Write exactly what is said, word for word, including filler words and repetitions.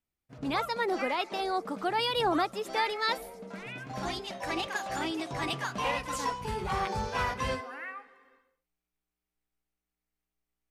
皆様のご来店を心よりお待ちしております。子犬子猫子犬子猫ペットショップランラブ。